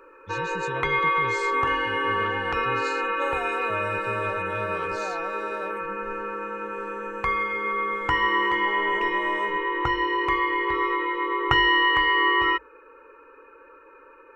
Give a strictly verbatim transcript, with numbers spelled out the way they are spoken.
Y sí, sinceramente, pues, el, el vallenato es realmente uno de los géneros más...